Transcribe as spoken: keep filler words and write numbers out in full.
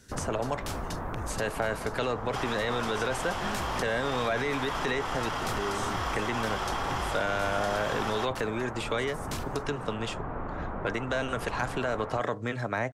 فيصل عمر في كالر بارتي من ايام المدرسه تمام. وبعدين البنت لقيتها بتكلمني انا، فالموضوع كان ويرد شويه وكنت مطنشه. بعدين بقى انا في الحفله بتهرب منها معاك